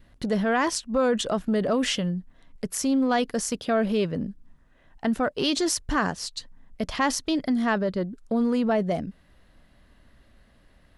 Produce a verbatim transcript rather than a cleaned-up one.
To the harassed birds of mid-ocean, it seemed like a secure haven, and for ages past, it has been inhabited only by them.